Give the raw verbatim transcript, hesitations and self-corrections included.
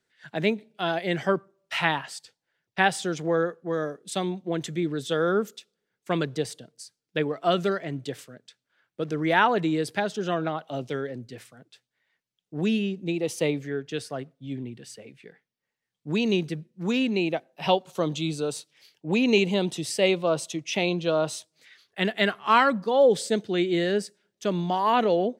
I think uh, in her past, pastors were, were someone to be reserved from a distance. They were other and different. But the reality is pastors are not other and different. We need a Savior just like you need a Savior. We need to, we need help from Jesus. We need him to save us, to change us. And, and our goal simply is to model